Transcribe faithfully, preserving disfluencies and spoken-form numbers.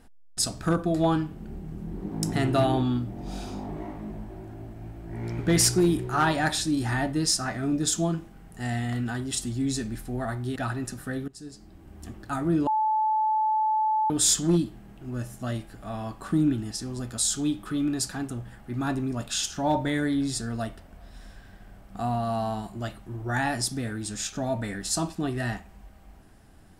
It's a purple one, and um, basically I actually had this. I owned this one, and I used to use it before I got into fragrances. I really liked it. It was sweet with like uh, creaminess. It was like a sweet creaminess, kind of reminded me like strawberries or like uh, like raspberries or strawberries, something like that.